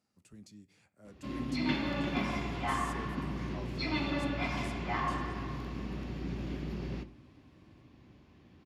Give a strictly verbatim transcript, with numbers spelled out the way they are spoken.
of twenty twenty.